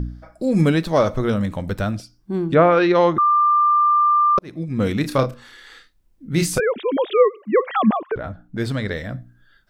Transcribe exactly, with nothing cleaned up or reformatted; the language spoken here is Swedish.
omöjligt att vara på grund av min kompetens. Mm. Jag, jag det är omöjligt för att vissa det är som är grejen.